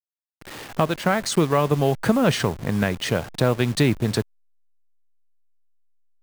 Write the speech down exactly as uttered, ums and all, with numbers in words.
Other tracks were rather more commercial in nature, delving deep into